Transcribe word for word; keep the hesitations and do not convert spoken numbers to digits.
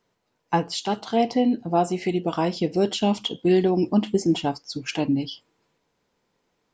Als Stadträtin war sie für die Bereiche Wirtschaft, Bildung und Wissenschaft zuständig.